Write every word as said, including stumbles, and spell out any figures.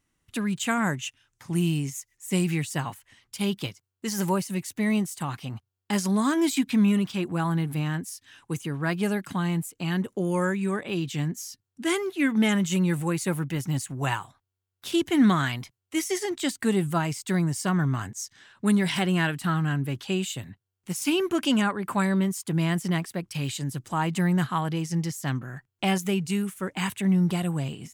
To recharge, please save yourself. Take it. This is a voice of experience talking. As long as you communicate well in advance with your regular clients and or your agents, then you're managing your voiceover business well. Keep in mind, this isn't just good advice during the summer months when you're heading out of town on vacation. The same booking out requirements, demands, and expectations apply during the holidays in December as they do for afternoon getaways.